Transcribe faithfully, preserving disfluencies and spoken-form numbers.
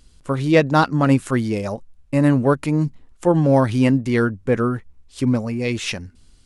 for he had not money for Yale, and in working for more he endured bitter humiliation.